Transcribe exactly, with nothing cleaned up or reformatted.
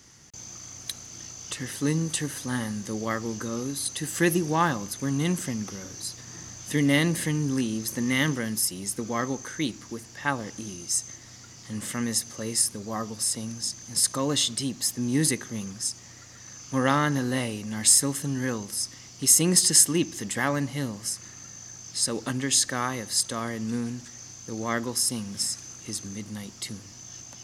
Turflin, Turflan, the warble goes to frithie wilds where Ninfrin grows. Through Ninfrin leaves the Nambron sees the warble creep with pallor ease. And from his place the warble sings, in skullish deeps the music rings. Moran alay, nar Silthan rills, he sings to sleep the Drowlin hills. So under sky of star and moon, the warble sings his midnight tune.